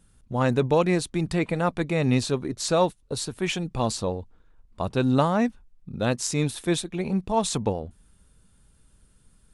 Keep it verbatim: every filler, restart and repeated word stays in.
Why the body has been taken up again is of itself a sufficient puzzle, but alive? That seems physically impossible.